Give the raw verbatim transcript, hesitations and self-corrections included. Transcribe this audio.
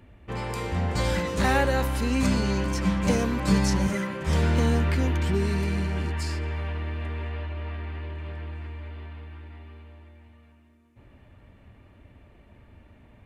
At our feet, impotent, incomplete.